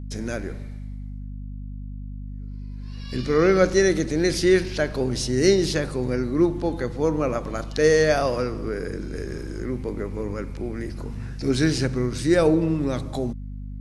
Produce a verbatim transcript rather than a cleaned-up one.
escenario. El problema tiene que tener cierta coincidencia con el grupo que forma la platea o el, el, el grupo que forma el público. Entonces se producía una